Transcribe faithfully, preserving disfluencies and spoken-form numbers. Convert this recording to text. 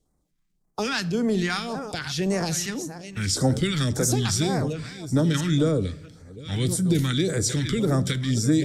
un à deux milliards par génération. Est-ce qu'on peut le rentabiliser? Non, mais on l'a, là. On va-tu le démolir? Est-ce qu'on peut le rentabiliser